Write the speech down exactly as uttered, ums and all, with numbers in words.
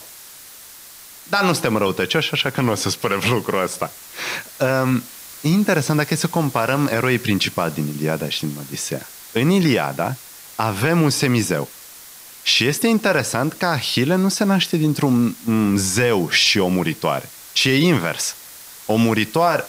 Dar nu suntem răutăcioși, așa că nu o să spunem lucrul ăsta. Um, e interesant dacă e să comparăm eroii principali din Iliada și din Odiseea. În Iliada avem un semizeu. Și este interesant că Ahile nu se naște dintr-un zeu și o muritoare, ci e invers. O muritoare,